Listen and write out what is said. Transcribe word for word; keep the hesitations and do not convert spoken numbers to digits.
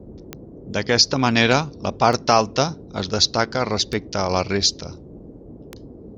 D'aquesta manera, la part alta es destaca respecte a la resta.